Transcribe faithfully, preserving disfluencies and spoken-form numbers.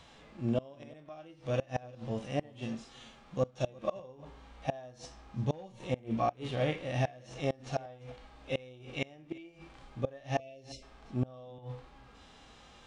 no antibodies, but it has both antigens. Blood type O has both antibodies, right? It has anti-A and B, but it has no